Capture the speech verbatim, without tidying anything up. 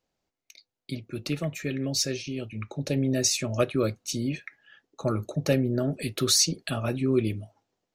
Il peut éventuellement s'agir d'une contamination radioactive quand le contaminant est aussi un radioélément.